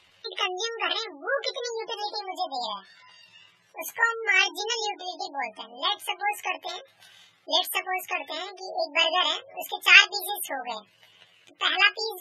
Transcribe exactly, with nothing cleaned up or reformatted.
Consume कर रहे हैं वो कितनी यूटिलिटी मुझे दे रहा है, उसको हम मार्जिनल यूटिलिटी बोलते हैं। लेट सपोज करते हैं लेट सपोज करते हैं कि एक बर्गर है, उसके चार पीसेस हो गए, तो पहला पीस